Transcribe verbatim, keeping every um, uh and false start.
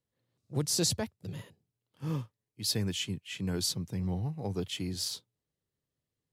would suspect the man. You're saying that she, she knows something more, or that she's...